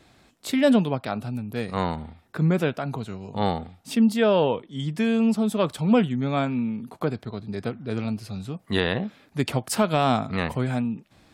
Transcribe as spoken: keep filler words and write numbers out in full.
칠 년 정도밖에 안 탔는데 어. 금메달을 딴 거죠. 어. 심지어 이 등 선수가 정말 유명한 국가대표거든요. 네덜, 네덜란드 선수. 예. 근데 격차가 예. 거의 한